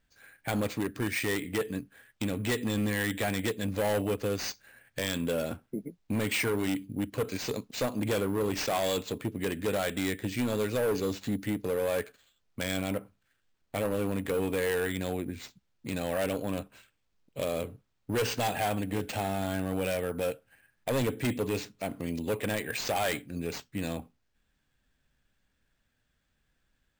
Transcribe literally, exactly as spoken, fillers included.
how much we appreciate you getting, you know, getting in there, you kind of getting involved with us, and uh, make sure we, we put this, something together really solid so people get a good idea. Because, you know, there's always those few people that are like, man, I don't, I don't really want to go there, you know, just, you know, or I don't want to uh, risk not having a good time or whatever. But I think if people just, I mean, looking at your site and just, you know,